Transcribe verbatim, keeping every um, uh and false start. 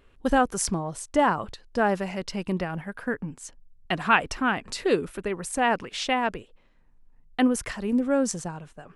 Without the smallest doubt, Diva had taken down her curtains, and high time, too, for they were sadly shabby, and was cutting the roses out of them.